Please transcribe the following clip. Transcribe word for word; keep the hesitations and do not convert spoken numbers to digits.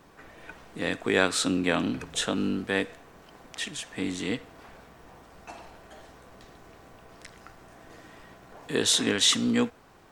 예, 구약 성경 천백칠십 페이지 에스겔 십육